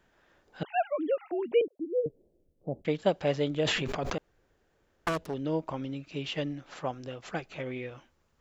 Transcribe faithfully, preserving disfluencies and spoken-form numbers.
From the footage, frustrated passengers reported little to no communication from the flight carrier.